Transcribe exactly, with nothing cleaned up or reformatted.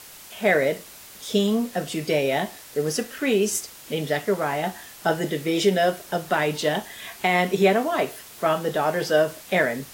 Herod, king of Judea, there was a priest named Zechariah of the division of Abijah, and he had a wife from the daughters of Aaron.